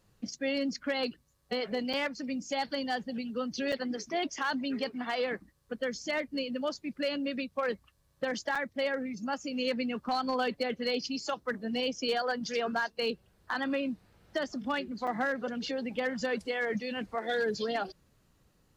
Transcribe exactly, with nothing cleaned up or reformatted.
experience, Craig. The, the nerves have been settling as they've been going through it, and the stakes have been getting higher. But they're certainly, they must be playing maybe for their star player who's missing, Aoibhinn O'Connell, out there today. She suffered an A C L injury on that day. And I mean, disappointing for her, but I'm sure the girls out there are doing it for her as well.